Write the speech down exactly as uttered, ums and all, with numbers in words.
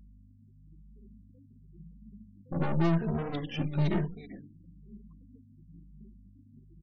четыре.